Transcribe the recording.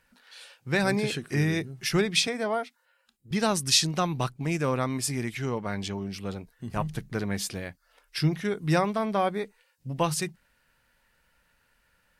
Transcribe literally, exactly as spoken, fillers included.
Ve ben hani e, şöyle bir şey de var. Biraz dışından bakmayı da öğrenmesi gerekiyor bence oyuncuların yaptıkları mesleğe. Çünkü bir yandan da abi bu bahset